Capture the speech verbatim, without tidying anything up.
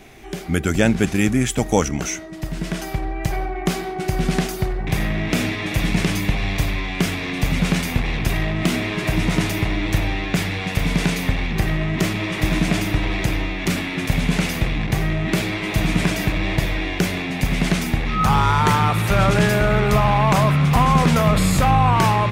Με το Γιάννη Πετρίδη στο Κόσμος.